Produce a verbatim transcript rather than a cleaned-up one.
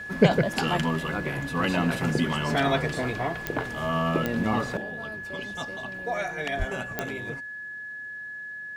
No, that's not uh, motorcycle. Okay. So right now I'm just trying to beat my own. Kind of like a Tony Hawk. Uh, not at all like a Tony Hawk. Well, I mean, I mean